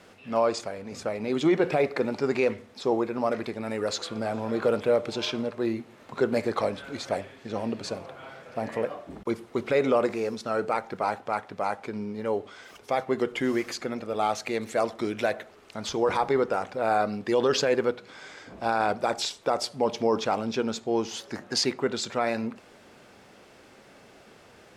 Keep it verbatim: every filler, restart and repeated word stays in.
No, he's fine, he's fine. He was a wee bit tight going into the game, so we didn't want to be taking any risks from then. When we got into a position that we, we could make it count, he's fine. He's one hundred percent, thankfully. We've, we've played a lot of games now, back to back, back to back, and you know, the fact we got two weeks going into the last game felt good, like, and so we're happy with that. Um, the other side of it, uh, that's that's much more challenging. I suppose the, the secret is to try and